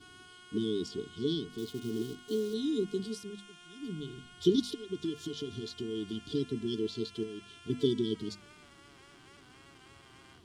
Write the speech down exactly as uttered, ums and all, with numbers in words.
Marius here. Hello, thanks for coming in. Hello, thank you so much for having me. So let's start with the official history, the Parker Brothers history, what they'd like us